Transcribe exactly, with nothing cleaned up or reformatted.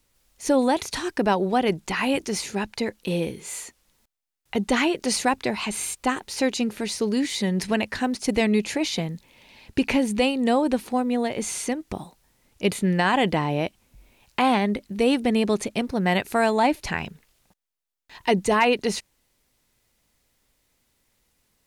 So let's talk about what a diet disruptor is. A diet disruptor has stopped searching for solutions when it comes to their nutrition because they know the formula is simple. It's not a diet, and they've been able to implement it for a lifetime. A diet disruptor